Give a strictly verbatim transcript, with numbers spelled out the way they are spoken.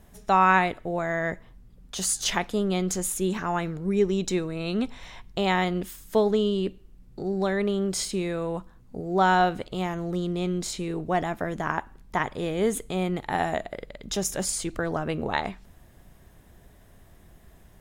thought or just checking in to see how I'm really doing, and fully learning to love and lean into whatever that that is in a just a super loving way.